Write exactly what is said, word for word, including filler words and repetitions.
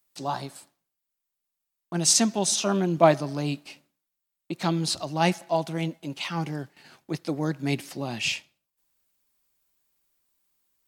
life. When a simple sermon by the lake becomes a life-altering encounter with the Word made flesh.